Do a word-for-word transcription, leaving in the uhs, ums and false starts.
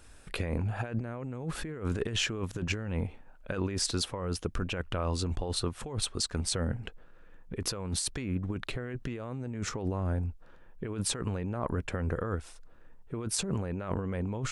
Kane had now no fear of the issue of the journey, at least as far as the projectile's impulsive force was concerned. Its own speed would carry it beyond the neutral line. It would certainly not return to Earth. It would certainly not remain motionless